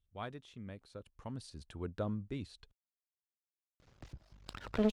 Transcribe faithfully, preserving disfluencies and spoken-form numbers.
Why did she make such promises to a dumb beast?